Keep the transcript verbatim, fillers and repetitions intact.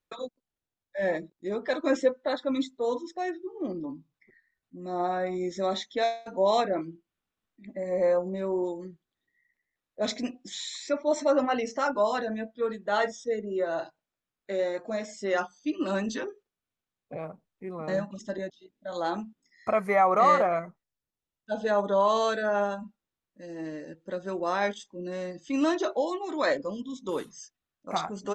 Eu, é, eu quero conhecer praticamente todos os países do mundo, mas eu acho que agora é o meu. Eu acho que se eu fosse fazer uma lista agora, a minha prioridade seria é, conhecer a Finlândia, É, né? Eu Finlândia. gostaria de ir para lá, Para ver a aurora? para ver a aurora, para ver o Ártico, né? Finlândia ou Noruega, um dos dois. Eu acho que Tá. os dois